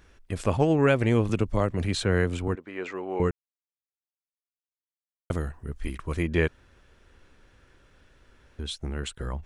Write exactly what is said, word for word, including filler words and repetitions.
if the whole revenue of the department he serves were to be his reward, never repeat what he did. This is the nurse girl.